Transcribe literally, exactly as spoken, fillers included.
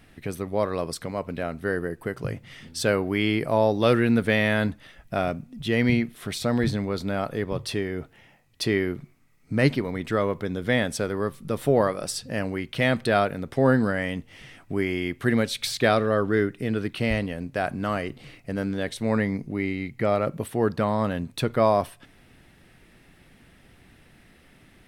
because the water levels come up and down very, very quickly. So we all loaded in the van. Uh, Jamie, for some reason, was not able to to make it when we drove up in the van. So there were the four of us, and we camped out in the pouring rain. We pretty much scouted our route into the canyon that night. And then the next morning, we got up before dawn and took off.